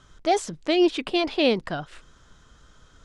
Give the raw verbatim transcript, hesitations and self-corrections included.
There's some things you can't handcuff.